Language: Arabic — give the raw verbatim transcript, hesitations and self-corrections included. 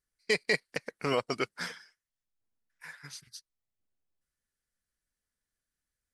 الموضوع